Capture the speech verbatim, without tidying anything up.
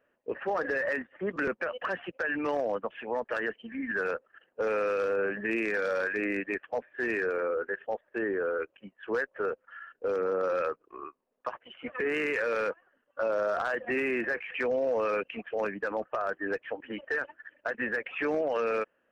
Au fond, elle, elle cible principalement dans ce volontariat civil euh, les, euh, les les Français euh, les Français euh, qui souhaitent euh, participer euh, euh, à des actions euh, qui ne sont évidemment pas des actions militaires, à des actions euh,